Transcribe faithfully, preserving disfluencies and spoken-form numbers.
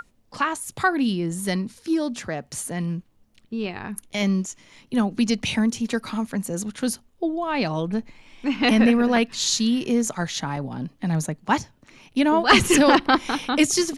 class parties and field trips and yeah. And, you know, we did parent-teacher conferences, which was wild. And they were like, she is our shy one. And I was like, what? You know, what? So it's just,